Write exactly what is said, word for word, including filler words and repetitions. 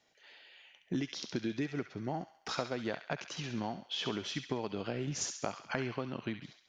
L'équipe de développement travailla activement sur le support de Rails par Iron Ruby.